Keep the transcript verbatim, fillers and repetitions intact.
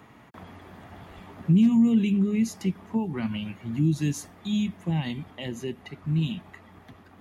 Neurolinguistic programming uses E-prime as a technique.